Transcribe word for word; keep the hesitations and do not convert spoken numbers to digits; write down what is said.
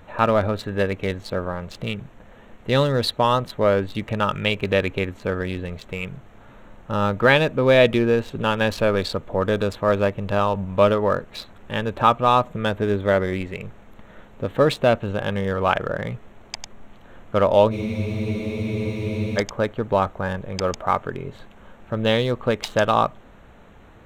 how do I host a dedicated server on Steam? The only response was you cannot make a dedicated server using Steam. Uh, granted, the way I do this is not necessarily supported as far as I can tell, but it works. And to top it off, the method is rather easy. The first step is to enter your library. Go to all, right click your blockland and go to properties. From there you'll click set up